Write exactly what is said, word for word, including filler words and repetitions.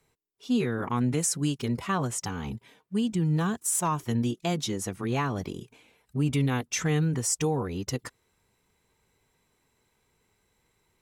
Here on This Week in Palestine, we do not soften the edges of reality. We do not trim the story to